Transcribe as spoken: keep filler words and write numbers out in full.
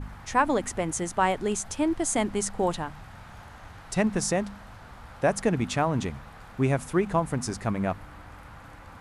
travel expenses by at least ten percent this quarter. ten percent? That's going to be challenging. We have three conferences coming up.